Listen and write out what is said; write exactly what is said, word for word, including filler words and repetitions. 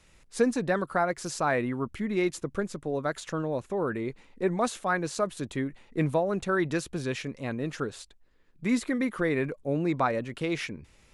Since a democratic society repudiates the principle of external authority, it must find a substitute in voluntary disposition and interest. These can be created only by education.